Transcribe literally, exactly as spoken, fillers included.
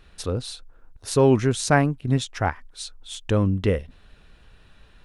The soldier sank in his tracks, stone dead.